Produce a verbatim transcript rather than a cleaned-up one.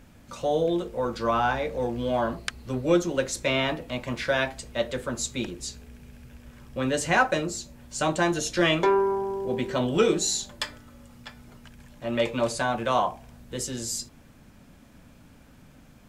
Cold or dry or warm, the woods will expand and contract at different speeds. When this happens, sometimes a string will become loose and make no sound at all. This is